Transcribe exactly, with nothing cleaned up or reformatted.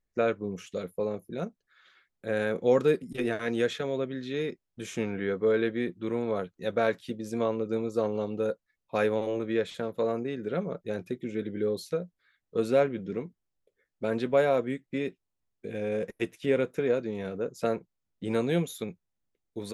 bulmuşlar falan filan. Ee, orada yani yaşam olabileceği düşünülüyor. Böyle bir durum var. Ya belki bizim anladığımız anlamda hayvanlı bir yaşam falan değildir ama yani tek hücreli bile olsa özel bir durum. Bence bayağı büyük bir e, etki yaratır ya dünyada. Sen inanıyor musun